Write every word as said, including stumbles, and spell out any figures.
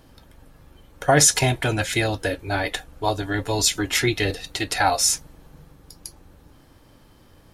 Price camped on the field that night while the rebels retreated to Taos.